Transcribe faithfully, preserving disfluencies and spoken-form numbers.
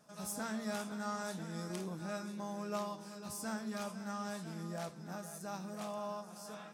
حسن يا ابن علي روح المولى، حسن يا ابن علي يا ابن الزهراء.